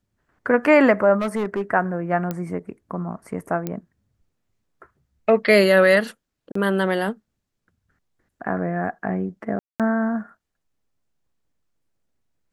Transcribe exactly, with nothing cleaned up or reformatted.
Creo que le podemos ir picando y ya nos dice que, como si está bien. Ok, a ver, mándamela. A ver, a- ahí te va.